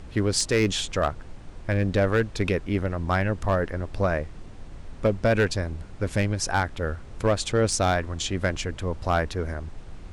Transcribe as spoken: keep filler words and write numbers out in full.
He was stage-struck, and endeavored to get even a minor part in a play. But Betterton, the famous actor, thrust her aside when she ventured to apply to him.